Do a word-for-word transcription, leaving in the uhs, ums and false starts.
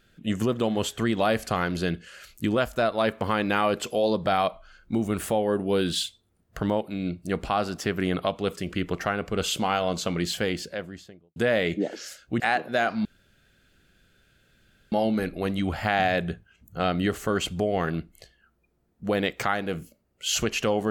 You've lived almost three lifetimes, and you left that life behind. Now it's all about moving forward, was promoting, you know, positivity and uplifting people, trying to put a smile on somebody's face every single day. Yes. Which at that moment when you had um, your firstborn, when it kind of switched over